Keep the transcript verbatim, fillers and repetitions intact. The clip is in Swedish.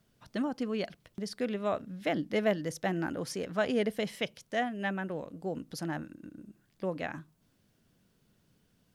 Den var till vår hjälp. Det skulle vara väldigt, väldigt spännande att se vad är det för effekter när man då går på sådana här låga